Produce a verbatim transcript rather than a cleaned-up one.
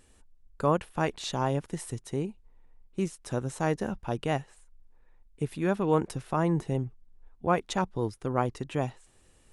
God fights shy of the city? He's t'other side up, I guess. If you ever want to find him, Whitechapel's the right address.